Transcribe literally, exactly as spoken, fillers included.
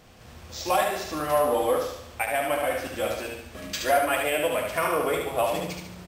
Slide this through our rollers. I have my heights adjusted. Grab my handle, my counterweight will help me.